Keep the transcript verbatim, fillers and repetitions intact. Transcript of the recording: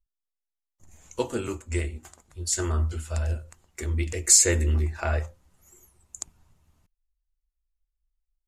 Open loop gain in some amplifiers can be exceedingly high.